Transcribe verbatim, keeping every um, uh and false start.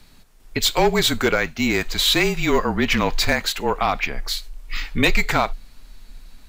It's always a good idea to save your original text or objects. Make a copy